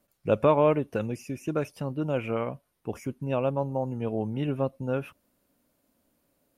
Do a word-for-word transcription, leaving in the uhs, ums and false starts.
La parole est à Monsieur Sébastien Denaja, pour soutenir l'amendement numéro mille vingt-neuf.